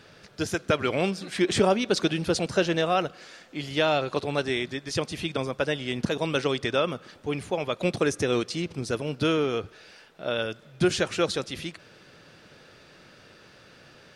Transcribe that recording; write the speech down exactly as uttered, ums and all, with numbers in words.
de cette table ronde. Je suis, je suis ravi parce que d'une façon très générale, il y a, quand on a des, des, des scientifiques dans un panel, il y a une très grande majorité d'hommes. Pour une fois, on va contre les stéréotypes. Nous avons deux, euh, deux chercheurs scientifiques.